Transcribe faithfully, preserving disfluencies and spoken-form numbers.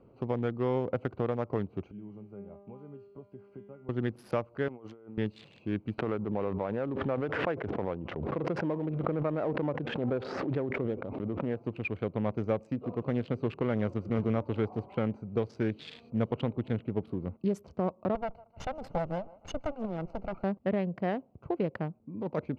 stosowanego efektora na końcu, czyli urządzenia. Może mieć w prostych chwytach, może mieć ssawkę, może mieć pistolet do malowania lub nawet fajkę spawalniczą. Procesy mogą być wykonywane automatycznie, bez udziału człowieka. Według mnie jest to przyszłość automatyzacji, tylko konieczne są szkolenia ze względu na to, że jest to sprzęt dosyć na początku ciężki w obsłudze. Jest to robot przemysłowy, przypominający trochę rękę człowieka. No tak się